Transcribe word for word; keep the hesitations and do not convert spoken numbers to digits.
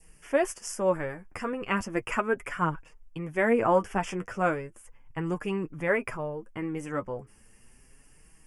first saw her coming out of a covered cart in very old-fashioned clothes and looking very cold and miserable.